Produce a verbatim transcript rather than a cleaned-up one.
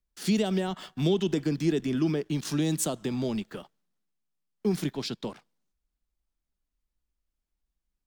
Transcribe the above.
Firea mea, modul de gândire din lume, influența demonică. Înfricoșător.